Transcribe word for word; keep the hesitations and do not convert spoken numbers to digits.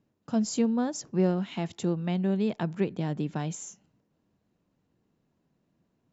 consumers will have to manually upgrade their device